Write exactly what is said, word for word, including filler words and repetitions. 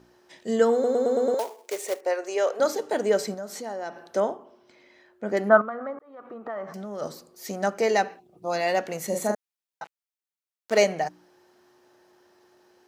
Lo único que se perdió, no se perdió, sino se adaptó, porque normalmente ella pinta desnudos, sino que la, bueno, la princesa prenda.